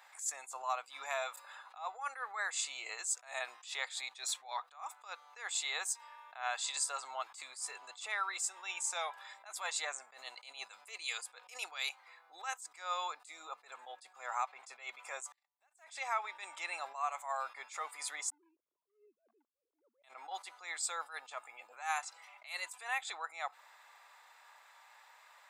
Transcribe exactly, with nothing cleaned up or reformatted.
since a lot of you have uh, wondered where she is, and she actually just walked off, but there she is. Uh, she just doesn't want to sit in the chair recently, so that's why she hasn't been in any of the videos. But anyway, let's go do a bit of multiplayer hopping today, because that's actually how we've been getting a lot of our good trophies recently. And a multiplayer server and jumping into that, and it's been actually working out.